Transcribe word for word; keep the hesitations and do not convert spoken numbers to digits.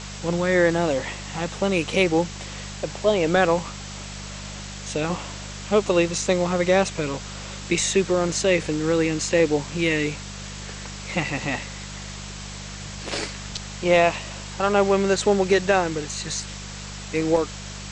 one way or another. I have plenty of cable, I have plenty of metal, so hopefully this thing will have a gas pedal. Be super unsafe and really unstable. Yay. Yeah, I don't know when this one will get done, but it's just being worked